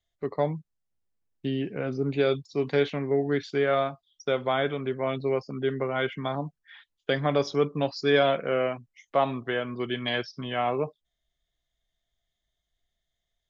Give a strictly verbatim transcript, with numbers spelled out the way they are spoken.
bekommen. Die äh, sind ja so technologisch sehr, sehr weit und die wollen sowas in dem Bereich machen. Ich denke mal, das wird noch sehr äh, spannend werden, so die nächsten Jahre.